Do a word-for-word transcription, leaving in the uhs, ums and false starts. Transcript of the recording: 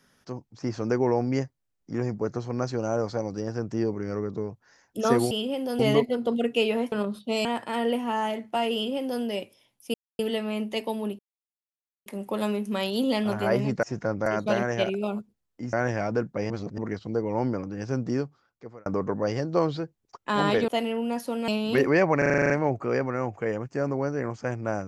to- si son de Colombia y los impuestos son nacionales, o sea, no tiene sentido, primero que todo. No, sí, en donde de Segundo, pronto porque ellos están, no sé, a- alejada del país, en donde simplemente comunican con la misma isla, no ajá, y si, tienen ta- si están tan, acceso al tan alejadas, exterior. y tan alejadas del país, pues, porque son de Colombia, no tiene sentido que fueran de otro país. Entonces, Ah, yo hombre, estar en una zona voy, voy a ponerme a buscar, voy a ponerme a buscar, ya me estoy dando cuenta que no sabes nada.